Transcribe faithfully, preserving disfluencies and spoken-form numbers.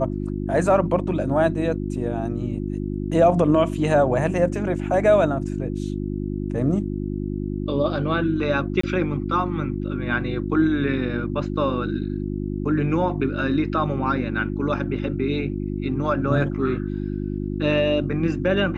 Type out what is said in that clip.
عايز اعرف برضو الانواع ديت يعني ايه افضل نوع فيها، وهل هي بتفرق في حاجة ولا ما بتفرقش؟ فاهمني؟ هو انواع اللي بتفرق من طعم من يعني كل باستا، كل نوع بيبقى ليه طعم معين، يعني كل واحد بيحب ايه النوع اللي هو مم. ياكله ايه. آه بالنسبه لي انا